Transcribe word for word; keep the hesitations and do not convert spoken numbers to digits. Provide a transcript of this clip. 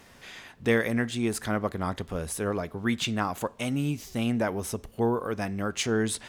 Their energy is kind of like an octopus. They're like reaching out for anything that will support or that nurtures